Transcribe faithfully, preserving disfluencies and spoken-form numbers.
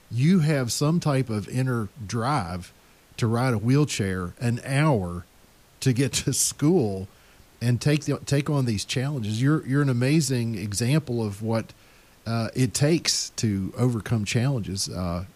you have some type of inner drive to ride a wheelchair an hour to get to school and take the, take on these challenges. You're you're an amazing example of what uh, it takes to overcome challenges. Uh,